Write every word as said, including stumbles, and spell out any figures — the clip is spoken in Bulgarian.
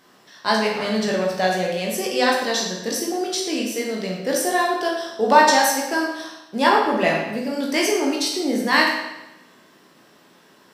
Аз бях менеджер в тази агенция и аз трябваше да търся момичета и седно да им търся работа, обаче аз викам, няма проблем. Викам, но тези момичета не знаят